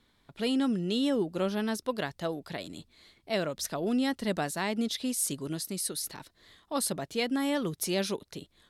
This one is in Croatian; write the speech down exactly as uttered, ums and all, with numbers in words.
plinom nije ugrožena zbog rata u Ukrajini. Europska unija treba zajednički sigurnosni sustav. Osoba tjedna je Lucija Žuti.